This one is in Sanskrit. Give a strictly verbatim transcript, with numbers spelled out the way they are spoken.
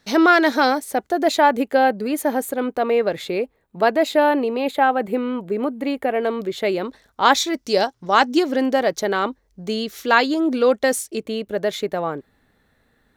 रहमानः सप्तदशाधिक द्विसहस्रं तमे वर्षे वदश निमेशावधिं विमुद्रीकरणं विषयम् आश्रित्य वाद्यवृन्द रचनां दि फ्लैयिङ्ग् लोटस् इति प्रदर्शितवान्।